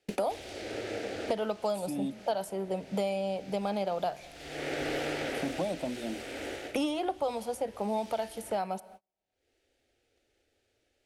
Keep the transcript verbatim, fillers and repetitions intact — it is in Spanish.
pero lo podemos sí. intentar hacer de, de, de manera oral. Se puede también. Y lo podemos hacer como para que sea más